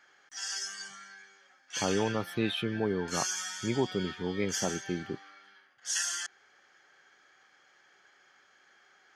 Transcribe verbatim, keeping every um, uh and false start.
多様な青春模様が見事に表現されている。